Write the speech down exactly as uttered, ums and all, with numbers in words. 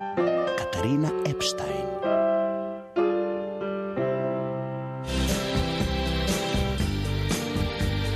Katarina Epstein.